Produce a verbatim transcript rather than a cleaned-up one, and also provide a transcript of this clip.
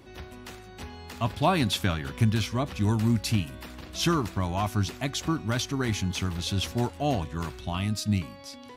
Appliance failure can disrupt your routine. ServPro offers expert restoration services for all your appliance needs.